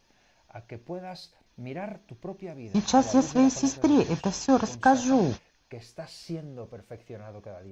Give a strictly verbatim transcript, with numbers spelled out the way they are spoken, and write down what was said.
Сейчас я своей сестре это все расскажу.